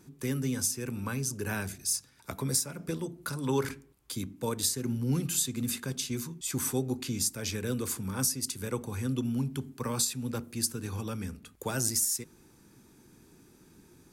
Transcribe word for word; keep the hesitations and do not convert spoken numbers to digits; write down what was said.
tendem a ser mais graves, a começar pelo calor, que pode ser muito significativo se o fogo que está gerando a fumaça estiver ocorrendo muito próximo da pista de rolamento. Quase sempre